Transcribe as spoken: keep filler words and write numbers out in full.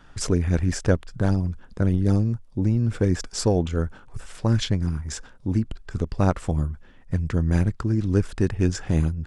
Scarcely had he stepped down than a young, lean-faced soldier with flashing eyes leaped to the platform and dramatically lifted his hand